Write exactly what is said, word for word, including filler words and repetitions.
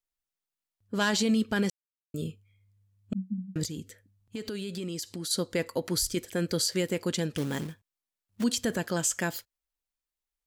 Vážený pane s***ni, musím zemřít. Je to jediný způsob, jak opustit tento svět jako gentleman. Buďte tak laskav